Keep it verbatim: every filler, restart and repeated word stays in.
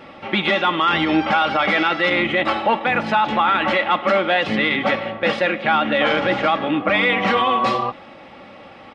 Pige da mai un casa che nadege, o per sa pace a prove sege, per cercare dove c'è buon pregio.